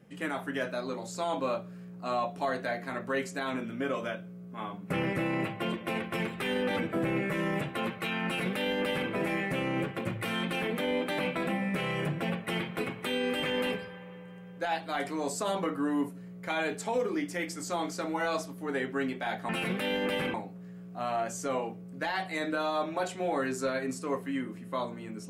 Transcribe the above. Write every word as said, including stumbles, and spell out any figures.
You cannot forget that little samba uh, part that kind of breaks down in the middle. That um, that like little samba groove kind of totally takes the song somewhere else before they bring it back home. Uh, so that and uh, much more is uh, in store for you if you follow me in this.